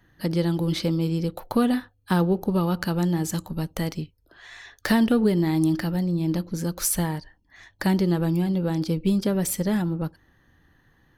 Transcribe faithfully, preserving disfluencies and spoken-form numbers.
nkagira ngu nshemereire kukora ahabw'okuba wakaba naaza kuba tariyo. Kandi obwe naanye nkaba ninyenda kuza kusaara kandi na banywani bangye bingi abasiraamu